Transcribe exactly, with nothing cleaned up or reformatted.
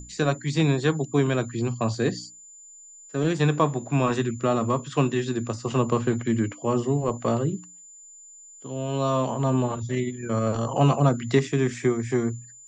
C'est la cuisine. J'ai beaucoup aimé la cuisine française. C'est vrai que je n'ai pas beaucoup mangé de plats là-bas, puisqu'on était juste des passages, on n'a pas fait plus de trois jours à Paris. On a, on a mangé, euh, on a, on habitait chez le, chez, chez,